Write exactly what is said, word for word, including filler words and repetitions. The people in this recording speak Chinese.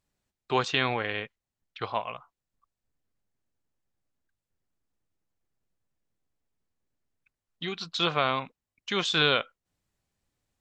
多纤维就好了。优质脂肪就是